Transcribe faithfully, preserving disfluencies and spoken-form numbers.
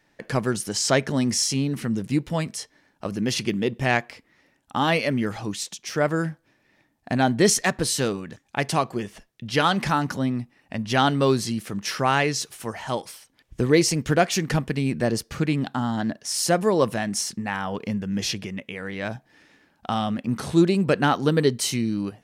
It covers the cycling scene from the viewpoint of the Michigan Midpack. I am your host, Trevor, and on this episode, I talk with John Conkling and John Mosey from Tries for Health, the racing production company that is putting on several events now in the Michigan area, um, including but not limited to